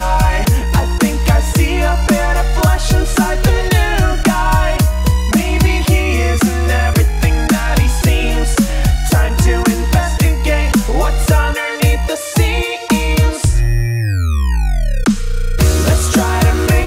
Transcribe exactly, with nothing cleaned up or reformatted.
I, I think I see a bit of flesh inside the new guy. Maybe he isn't everything that he seems. Time to investigate what's underneath the seams. Let's try to make